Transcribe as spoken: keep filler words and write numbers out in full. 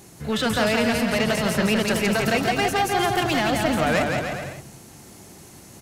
cuyos saberes no superen los once mil ochocientos treinta pesos son los terminados en nueve.